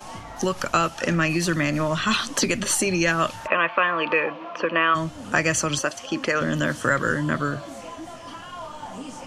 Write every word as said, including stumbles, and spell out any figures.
look up in my user manual how to get the C D out, and I finally did. So now I guess I'll just have to keep Taylor in there forever and never